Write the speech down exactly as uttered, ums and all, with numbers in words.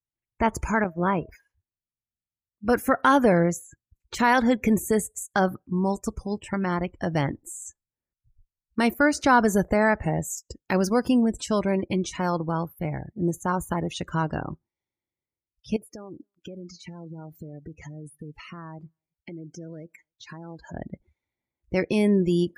That's part of life. But for others, childhood consists of multiple traumatic events. My first job as a therapist, I was working with children in child welfare in the south side of Chicago. Kids don't get into child welfare because they've had an idyllic childhood. They're in the